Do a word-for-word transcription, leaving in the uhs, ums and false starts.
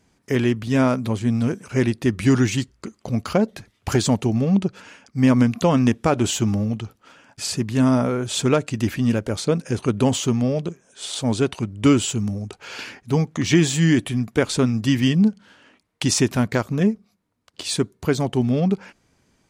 elle est bien dans une réalité biologique concrète, présente au monde, mais en même temps, elle n'est pas de ce monde. C'est bien cela qui définit la personne, être dans ce monde sans être de ce monde. Donc Jésus est une personne divine qui s'est incarnée, qui se présente au monde,